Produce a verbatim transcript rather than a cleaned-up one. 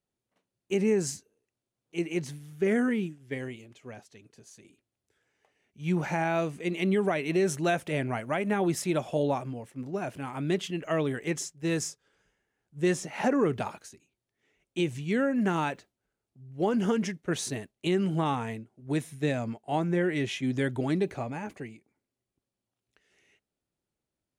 it is, it, it's very, very interesting to see. You have, and, and you're right, it is left and right. Right now we see it a whole lot more from the left. Now, I mentioned it earlier, it's this, this heterodoxy. If you're not one hundred percent in line with them on their issue, they're going to come after you.